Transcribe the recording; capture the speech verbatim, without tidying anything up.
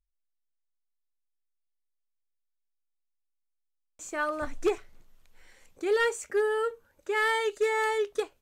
İnşallah gel. Gel aşkım. Gel gel gel.